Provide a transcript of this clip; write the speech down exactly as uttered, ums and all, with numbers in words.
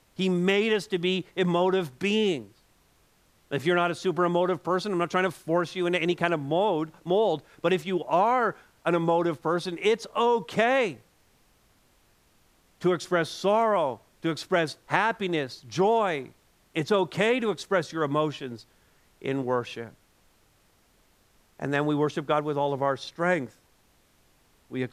He made us to be emotive beings. If you're not a super emotive person, I'm not trying to force you into any kind of mold, mold, but if you are an emotive person, it's okay to express sorrow, to express happiness, joy. It's okay to express your emotions in worship. And then we worship God with all of our strength. We